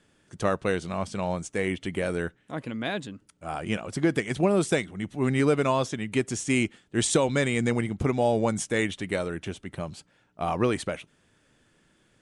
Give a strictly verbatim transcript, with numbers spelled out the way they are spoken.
guitar players in Austin all on stage together. I can imagine. Uh, you know, it's a good thing. It's one of those things when you when you live in Austin, you get to see there's so many, and then when you can put them all on one stage together, it just becomes uh, really special.